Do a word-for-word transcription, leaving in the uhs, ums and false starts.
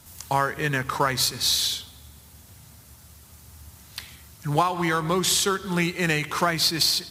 are in a crisis. And while we are most certainly in a crisis